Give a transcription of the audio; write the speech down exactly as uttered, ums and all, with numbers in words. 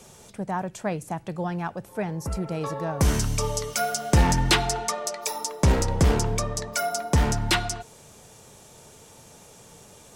Without a trace after going out with friends two days ago.